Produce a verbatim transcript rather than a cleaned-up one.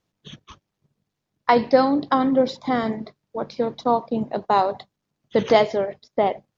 "I don't understand what you're talking about," the desert said.